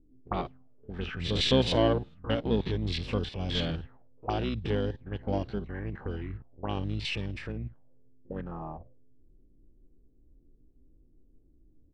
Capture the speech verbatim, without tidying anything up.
Uh, so, so far, Brett Wilkins, the first last yeah. year. Roddy, Derek, Rick Walker, Brandon Curry, Ronnie Chantrin, when, uh,